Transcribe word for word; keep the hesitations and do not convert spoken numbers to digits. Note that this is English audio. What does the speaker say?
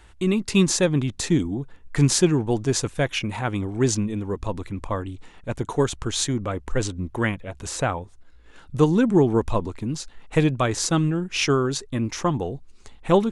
In eighteen seventy-two, considerable disaffection having arisen in the Republican Party at the course pursued by President Grant at the South, the liberal Republicans, headed by Sumner, Schurz, and Trumbull, held a